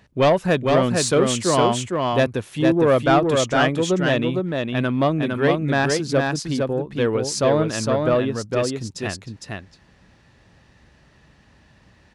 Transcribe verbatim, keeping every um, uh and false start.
Wealth had Wealth grown, had so, grown strong so strong that the few that were the few about were to strangle, to strangle the, many, the many, and among the and great among masses, the great masses of, the people, of the people, there was sullen, there was sullen and rebellious, and rebellious discontent. discontent.